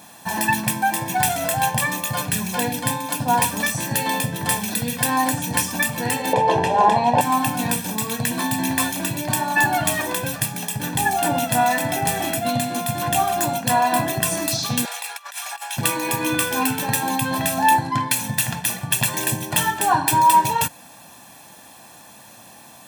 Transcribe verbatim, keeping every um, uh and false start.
Eu pergunto a você, onde vai se esconder? Já é nome euforia. Como vai proibir um lugar insistir em cantar? Água nova.